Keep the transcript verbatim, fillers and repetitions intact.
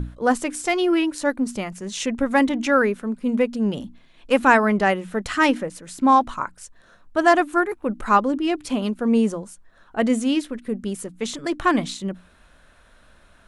Less extenuating circumstances should prevent a jury from convicting me if I were indicted for typhus or smallpox, but that a verdict would probably be obtained for measles, a disease which could be sufficiently punished in a